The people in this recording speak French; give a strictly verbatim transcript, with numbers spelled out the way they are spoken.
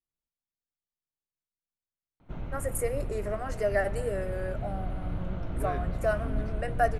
Non, cette série, et vraiment, je l'ai regardée euh, en. Enfin, Ouais, littéralement, même pas deux